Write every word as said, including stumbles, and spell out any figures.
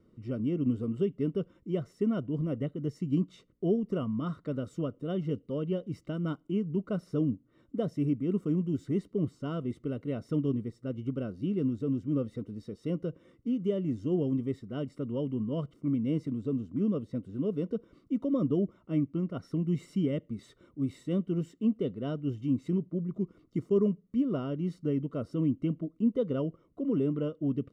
janeiro nos anos oitenta e a senador na década seguinte. Outra marca da sua trajetória está na educação. Darcy Ribeiro foi um dos responsáveis pela criação da Universidade de Brasília nos anos mil novecentos e sessenta, idealizou a Universidade Estadual do Norte Fluminense nos anos mil novecentos e noventa e comandou a implantação dos C I E Ps, os Centros Integrados de Ensino Público, que foram pilares da educação em tempo integral, como lembra o deputado